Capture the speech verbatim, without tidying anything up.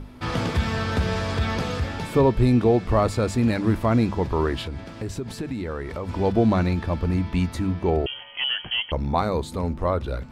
Philippine Gold Processing and Refining Corporation, a subsidiary of global mining company B two Gold, a milestone project.